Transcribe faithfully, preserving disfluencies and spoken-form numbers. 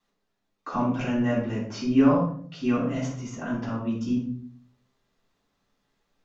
Kompreneble tio, kio estis antaŭvidite.